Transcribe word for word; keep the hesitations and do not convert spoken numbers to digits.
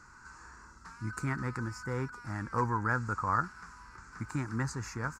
You can't make a mistake and over rev the car. You can't miss a shift.